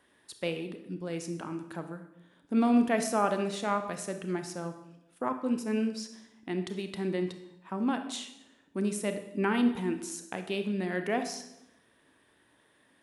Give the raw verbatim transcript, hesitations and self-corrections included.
Spade emblazoned on the cover. The moment I saw it in the shop, I said to myself, Froplinson's, and to the attendant, how much? When he said ninepence, I gave him their address.